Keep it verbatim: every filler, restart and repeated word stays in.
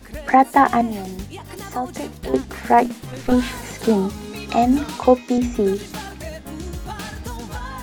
prata onion, salted egg fried fish skin, and kopi C.